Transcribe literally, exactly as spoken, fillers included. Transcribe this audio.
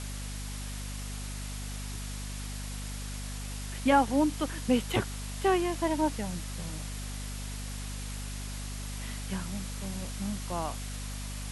いや、ほんと、めちゃくちゃ癒されますよ、ほんと。いや、ほんと、なんか、